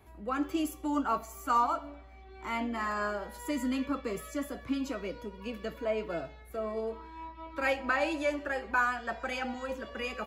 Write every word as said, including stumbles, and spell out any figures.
one teaspoon of salt, and uh, seasoning purpose, just a pinch of it to give the flavor. So ត្រី bay យើងត្រូវបាន ល ព្រា មួយ ល ព្រា